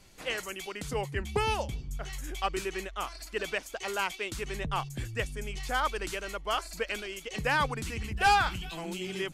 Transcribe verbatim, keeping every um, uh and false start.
Hear anybody talking bull? I'll be living it up. Get the best out of life, ain't giving it up. Destiny's child, better get on the bus. Better know you're getting down with a diggly duck. We only live